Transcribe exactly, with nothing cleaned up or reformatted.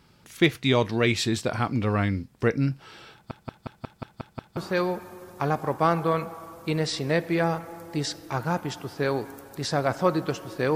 fifty-odd races that happened around Britain. Το Θεό, αλλά προπάντων είναι συνέπεια της αγάπης του Θεού, της αγαθότητος του Θεού.